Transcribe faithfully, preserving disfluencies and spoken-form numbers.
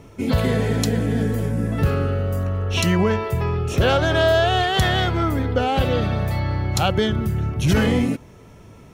She went telling everybody I've been drinking.